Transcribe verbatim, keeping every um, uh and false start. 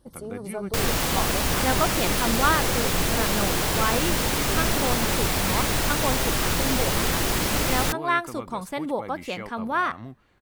แล้วก็เขียนคำว่าถูกกระหนกไว้ข้างบนสุดเนาะข้างบนสุดของเส้นบวกนะคะแล้วข้างล่างสุดของเส้นบวกก็เขียนคำว่า